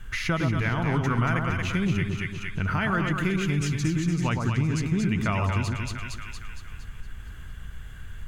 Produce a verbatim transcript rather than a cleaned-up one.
shutting down or dramatically changing, and higher education institutions like Virginia's community colleges